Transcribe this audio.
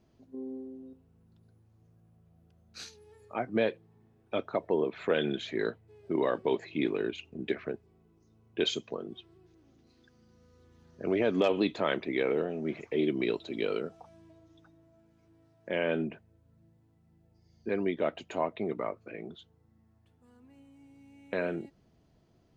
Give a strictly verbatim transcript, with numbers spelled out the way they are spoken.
I've met a couple of friends here who are both healers in different disciplines. And we had lovely time together, and we ate a meal together. And then we got to talking about things. And